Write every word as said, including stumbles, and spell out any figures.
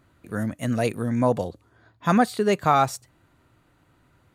Lightroom in Lightroom Mobile. How much do they cost?